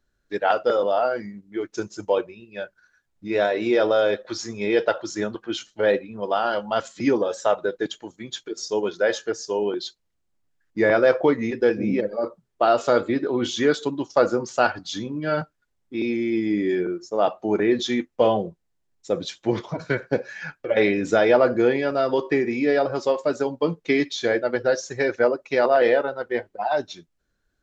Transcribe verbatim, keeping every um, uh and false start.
virada lá em mil e oitocentos e bolinha, e aí ela é cozinheira, tá cozinhando pros velhinhos lá, uma vila, sabe? Deve ter tipo vinte pessoas, dez pessoas. E aí ela é acolhida ali, ela passa a vida, os dias todo fazendo sardinha e, sei lá, purê de pão, sabe? Tipo, para eles. Aí ela ganha na loteria e ela resolve fazer um banquete. Aí, na verdade, se revela que ela era, na verdade,